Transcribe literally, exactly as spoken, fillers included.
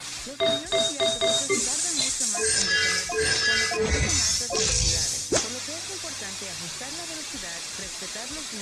Los primeros días de proceso tardan mucho más en detenerse cuando transiten altas velocidades, por lo que es importante ajustar la velocidad, respetar los